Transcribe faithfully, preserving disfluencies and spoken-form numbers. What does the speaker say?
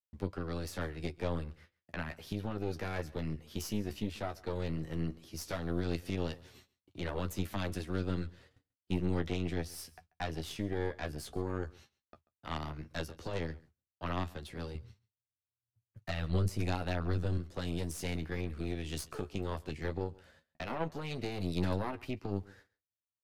Booker really started to get going. And I, he's one of those guys, when he sees a few shots go in and he's starting to really feel it, you know, once he finds his rhythm, he's more dangerous as a shooter, as a scorer, um, as a player on offense, really. And once he got that rhythm playing against Danny Green, who he was just cooking off the dribble, and I don't blame Danny. You know, a lot of people